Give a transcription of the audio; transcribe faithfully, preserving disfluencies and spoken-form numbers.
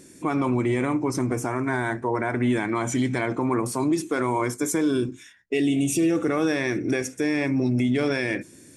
Cuando murieron, pues empezaron a cobrar vida, ¿no? Así literal como los zombies, pero este es el, el inicio, yo creo, de, de este mundillo de,